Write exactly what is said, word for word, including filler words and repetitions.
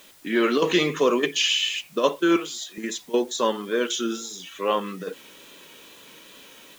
You're looking for witch doctors? He spoke some verses from the